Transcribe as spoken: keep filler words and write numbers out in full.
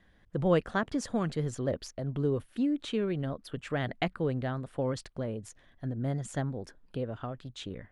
The boy clapped his horn to his lips and blew a few cheery notes which ran echoing down the forest glades, and the men assembled gave a hearty cheer.